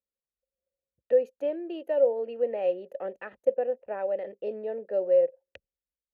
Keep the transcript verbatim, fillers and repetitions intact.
Does dim byd ar ôl ei wneud ond ateb yr athrawon yn uniongywir.